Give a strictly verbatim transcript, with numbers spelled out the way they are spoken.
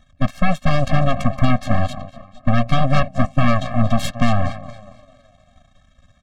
At first I intended to protest, but I gave up the thought in despair.